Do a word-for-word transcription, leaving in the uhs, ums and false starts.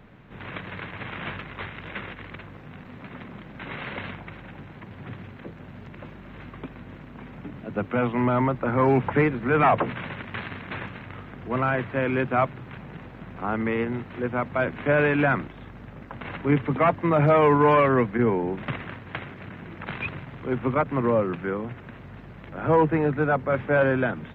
At the present moment, the whole fleet is lit up. When I say lit up, I mean lit up by fairy lamps. We've forgotten the whole Royal Review. We've forgotten the Royal Review. The whole thing is lit up by fairy lamps.